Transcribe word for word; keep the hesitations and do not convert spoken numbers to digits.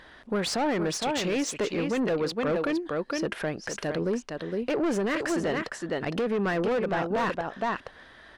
We're sorry, We're Mister sorry, Chase, Mister that Chase, your window, that was, your window broken, was broken, said Frank, said steadily. Frank steadily. It was an accident. It was an accident. I give you my word, about, my word about that.